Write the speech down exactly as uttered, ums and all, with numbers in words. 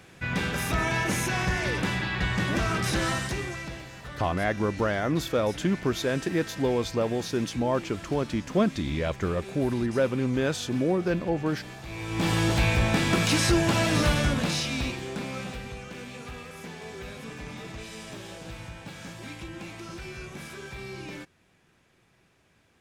ConAgra Brands fell two percent to its lowest level since March of twenty twenty after a quarterly revenue miss more than over.